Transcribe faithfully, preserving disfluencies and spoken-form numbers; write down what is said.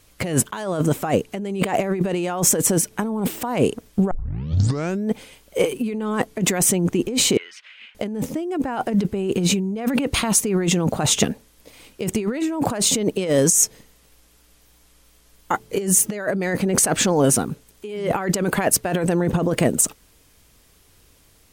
because I love the fight. And then you got everybody else that says, I don't want to fight. Run. You're not addressing the issues. And the thing about a debate is you never get past the original question. If the original question is, is there American exceptionalism? Are Democrats better than Republicans?